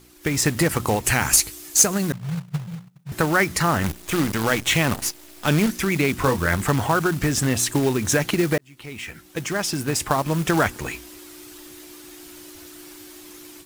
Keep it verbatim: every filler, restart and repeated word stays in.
face a difficult task, selling the, at the right time through the right channels. A new three-day program from Harvard Business School Executive Education addresses this problem directly.